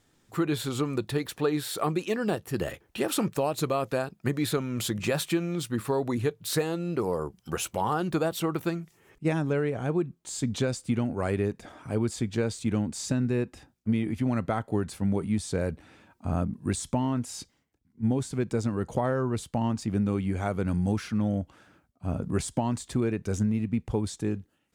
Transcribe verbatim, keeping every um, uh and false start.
criticism that takes place on the internet today. Do you have some thoughts about that? Maybe some suggestions before we hit send or respond to that sort of thing? Yeah, Larry, I would suggest you don't write it. I would suggest you don't send it. I mean, if you want to backwards from what you said, um, response, most of it doesn't require a response, even though you have an emotional uh, response to it. It doesn't need to be posted.